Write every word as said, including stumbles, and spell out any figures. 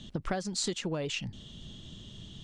the present situation.